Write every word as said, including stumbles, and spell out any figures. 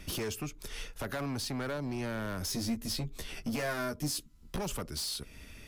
πτυχές τους. Θα κάνουμε σήμερα μια συζήτηση για τις πρόσφατες